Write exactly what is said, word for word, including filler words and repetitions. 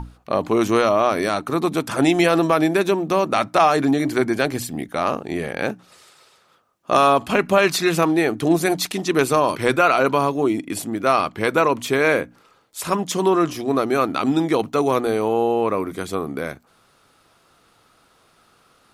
아, 보여줘야, 야, 그래도 저 담임이 하는 말인데 좀 더 낫다, 이런 얘기 들어야 되지 않겠습니까? 예. 아, 팔팔칠삼 님, 동생 치킨집에서 배달 알바하고 이, 있습니다. 배달 업체에 삼천 원을 주고 나면 남는 게 없다고 하네요. 라고 이렇게 하셨는데.